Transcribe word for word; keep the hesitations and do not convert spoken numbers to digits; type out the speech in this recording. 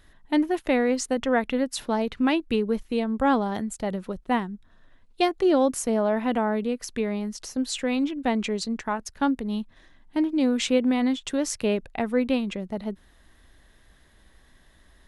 and the fairies that directed its flight might be with the umbrella instead of with them. Yet the old sailor had already experienced some strange adventures in Trot's company, and knew she had managed to escape every danger that had